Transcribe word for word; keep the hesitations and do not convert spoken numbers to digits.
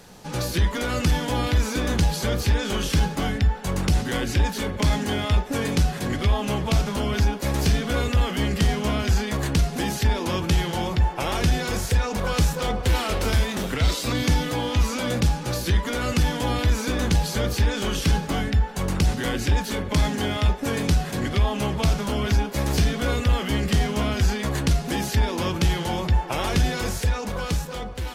В стеклянной вазе все те же шипы, в газете помятый к дому подвозят. Тебе новенький вазик, ты села в него, а я сел по стакатой. Красные розы в стеклянной вазе, все те же шипы, в газете помятый к дому подвозят. Тебе новенький вазик, ты села в него, а я сел по стакатой.